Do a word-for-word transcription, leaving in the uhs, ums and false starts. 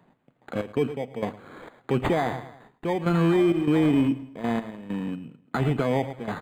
Uh, good footballer. But yeah, Dublin are really, really, um, I think they're up there.